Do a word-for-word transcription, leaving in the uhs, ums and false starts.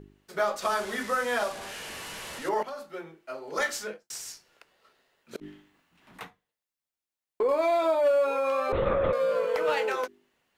It's about time we bring out your husband, Alexis. Whoa!